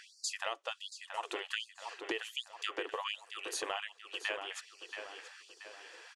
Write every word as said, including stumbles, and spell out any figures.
Si tratta di opportunità perfette per provare a collezionare l'idea di